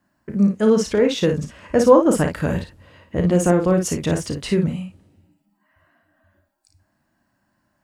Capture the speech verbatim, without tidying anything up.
illustrations as well as I could, and as our Lord suggested to me.